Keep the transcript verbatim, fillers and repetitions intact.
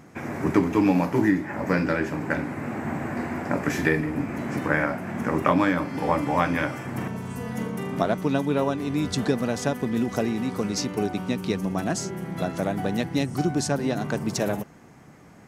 betul-betul mematuhi apa yang telah disampaikan Presiden ini, supaya terutama yang bawahan-bawahannya. Para purnawirawan ini juga merasa pemilu kali ini kondisi politiknya kian memanas lantaran banyaknya guru besar yang angkat bicara